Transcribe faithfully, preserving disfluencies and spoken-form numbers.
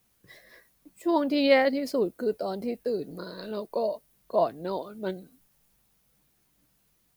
ช่วงที่แย่ที่สุดคือตอนที่ตื่นมาแล้วก็ก่อนนอนมัน